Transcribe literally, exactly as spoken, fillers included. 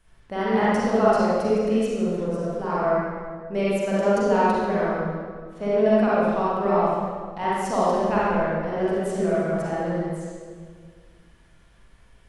Then add to the butter two teaspoonfuls of flour. Mix but don't allow to brown. Fill with a cup of hot broth. Add salt and pepper and let it simmer for ten minutes.